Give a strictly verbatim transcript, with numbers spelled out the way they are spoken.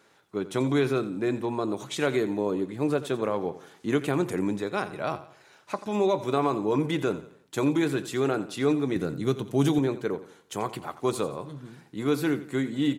그 정부에서 낸 돈만 확실하게 뭐 여기 형사처벌하고 이렇게 하면 될 문제가 아니라 학부모가 부담한 원비든 정부에서 지원한 지원금이든 이것도 보조금 형태로 정확히 바꿔서 이것을 이